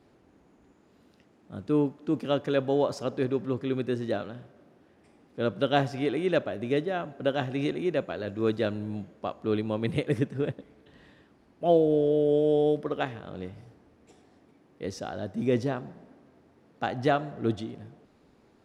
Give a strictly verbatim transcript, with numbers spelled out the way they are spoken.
Ha, tu tu kira kalian bawa seratus dua puluh kilometer sejam lah. Kalau pederas sikit lagi dapat tiga jam, pederas sikit lagi dapatlah dua jam empat puluh lima minit gitu kan. Oh, pederas ha, boleh. Biasalah tiga jam. empat jam logik lah.